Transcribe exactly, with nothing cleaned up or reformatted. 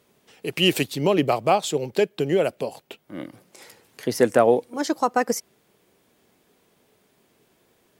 Et puis, effectivement, les barbares seront peut-être tenus à la porte. Mmh. Christelle Tharaud. Moi, je ne crois pas que c'est